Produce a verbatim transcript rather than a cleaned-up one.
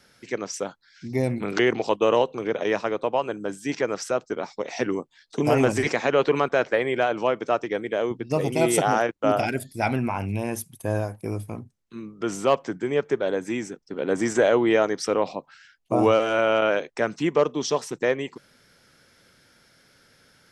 المزيكا نفسها جامد. من غير مخدرات، من غير اي حاجه. طبعا المزيكا نفسها بتبقى حو- حلوه. طول ما ايوه المزيكا حلوه، طول ما انت هتلاقيني لا الفايب بتاعتي جميله قوي، بالظبط، هتلاقي بتلاقيني نفسك قاعد مبسوط، بقى. عارف تتعامل مع الناس بتاع كده، فاهم. بالظبط، الدنيا بتبقى لذيذه، بتبقى لذيذه قوي يعني بصراحه. فاهم. وكان في برضو شخص تاني